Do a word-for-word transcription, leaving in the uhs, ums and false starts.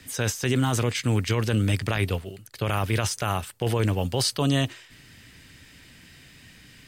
cez sedemnásťročnú Jordan McBrideovú, ktorá vyrastá v povojnovom Bostone.